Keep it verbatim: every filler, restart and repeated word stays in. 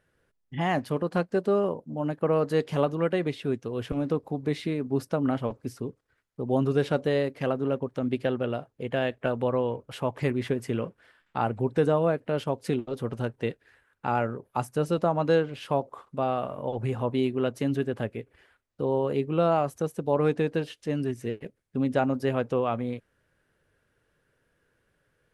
হ্যাঁ, ছোট থাকতে তো মনে করো যে খেলাধুলাটাই বেশি হইতো। ওই সময় তো খুব বেশি বুঝতাম না সবকিছু। তো বন্ধুদের সাথে খেলাধুলা করতাম বিকাল বেলা, এটা একটা বড় শখের বিষয় ছিল। আর ঘুরতে যাওয়া একটা শখ ছিল ছোট থাকতে। আর আস্তে আস্তে তো আমাদের শখ বা হবি হবি এগুলা চেঞ্জ হইতে থাকে। তো এগুলা আস্তে আস্তে বড় হইতে হইতে চেঞ্জ হয়েছে। তুমি জানো যে হয়তো আমি